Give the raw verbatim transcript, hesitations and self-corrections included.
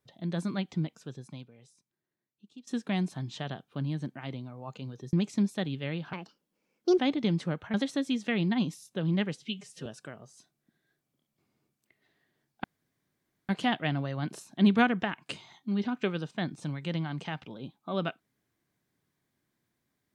and doesn't like to mix with his neighbors. He keeps his grandson shut up when he isn't riding or walking with his, and makes him study very hard. We invited him to our party. Mother says he's very nice, though he never speaks to us girls. Our cat ran away once, and he brought her back, and we talked over the fence and were getting on capitally, all about